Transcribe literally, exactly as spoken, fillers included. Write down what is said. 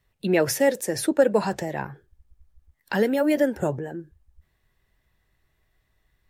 i miał serce superbohatera. Ale miał jeden problem.